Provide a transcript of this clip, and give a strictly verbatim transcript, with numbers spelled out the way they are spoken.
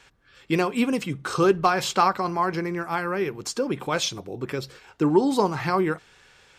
You know, even if you could buy stock on margin in your I R A, it would still be questionable because the rules on how your